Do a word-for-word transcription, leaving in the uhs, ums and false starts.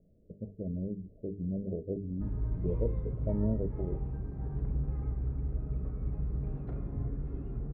Confirmé, dispose du nombre réduit de restes crâniens retrouvés.